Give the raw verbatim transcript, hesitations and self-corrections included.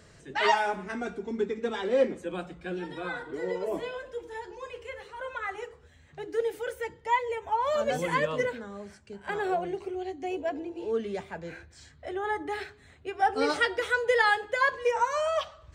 يا محمد تكون بتكذب علينا. سيبها تتكلم بقى. ازاي وانتوا بتهاجموني كده؟ حرام عليكم، ادوني فرصه اتكلم. اه مش قادره. انا هقول لكم الولد ده يبقى ابن مين؟ قولي يا حبيبتي. الولد ده يبقى ابن الحاج حمدي العنتبلي. اه